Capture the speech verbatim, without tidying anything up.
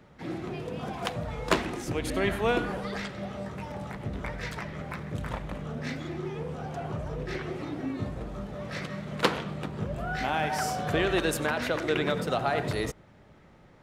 Switch three flip. Nice. Clearly this matchup living up to the hype, Jason.